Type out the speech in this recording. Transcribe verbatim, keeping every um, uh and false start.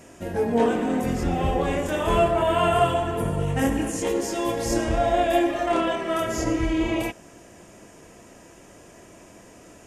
The one who is always around, and it seems so absurd that I'm not seeing.